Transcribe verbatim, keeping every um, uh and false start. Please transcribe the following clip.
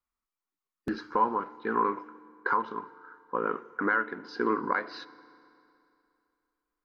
He is former General Counsel for the American Civil Rights.